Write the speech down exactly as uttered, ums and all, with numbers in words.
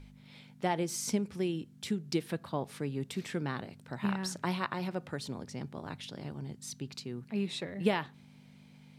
that is simply too difficult for you, too traumatic, perhaps. Yeah. I, ha- I have a personal example, actually, I want to speak to. Are you sure? Yeah.